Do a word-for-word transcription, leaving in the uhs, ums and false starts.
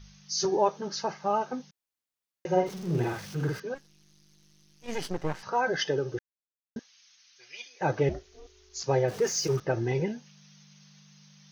Zuordnungsverfahren werden Märkten geführt, die sich mit der Fragestellung beschäftigen, wie die Agenten zweier disjunkter Mengen